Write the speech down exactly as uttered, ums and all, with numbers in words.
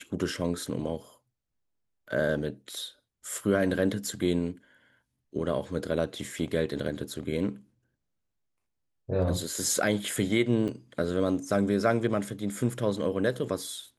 gute Chancen, um auch äh, mit früher in Rente zu gehen oder auch mit relativ viel Geld in Rente zu gehen. Also Ja, es ist eigentlich für jeden, also wenn man, sagen wir, sagen wir, man verdient fünftausend Euro netto, was